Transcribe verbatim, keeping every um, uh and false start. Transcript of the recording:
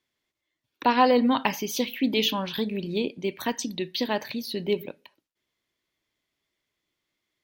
Parallèlement à ces circuits d'échange réguliers, des pratiques de piraterie se développent.